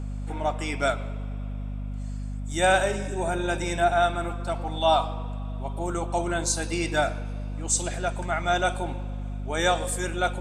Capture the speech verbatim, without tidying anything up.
رقيبا. يا أيها الذين آمنوا اتقوا الله وقولوا قولا سديدا يصلح لكم أعمالكم ويغفر لكم